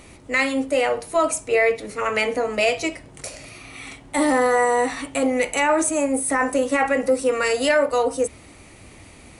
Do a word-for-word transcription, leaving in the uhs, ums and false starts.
Nine-tailed fox paired with elemental magic. Uh, and ever since something happened to him a year ago, he's